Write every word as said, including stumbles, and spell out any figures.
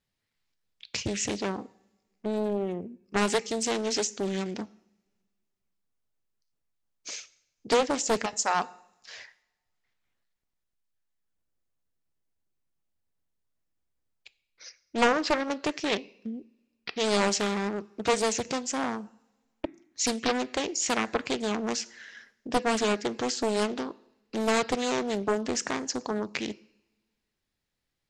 qué sé yo, mm, más de quince años estudiando. Yo ya estoy cansada. No, solamente que, que, o sea, pues ya estoy cansada. Simplemente será porque llevamos demasiado tiempo estudiando. No he tenido ningún descanso, como que